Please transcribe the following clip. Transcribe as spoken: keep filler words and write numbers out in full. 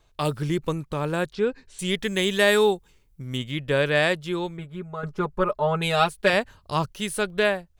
अगली पंगताला च सीट नेईं लैएओ। मिगी डर ऐ जे ओह् मिगी मंच उप्पर औने आस्तै आखी सकदा ऐ।